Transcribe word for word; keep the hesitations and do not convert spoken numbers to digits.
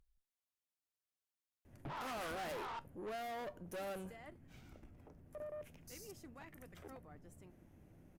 Alright, well done. Dead? Maybe you should whack it with a crowbar just in...